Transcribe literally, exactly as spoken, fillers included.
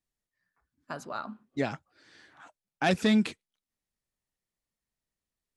as well. Yeah. I think